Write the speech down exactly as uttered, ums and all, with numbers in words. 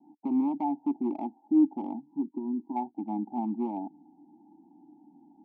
The nearby city of Ceuta had gained faster than Tangier.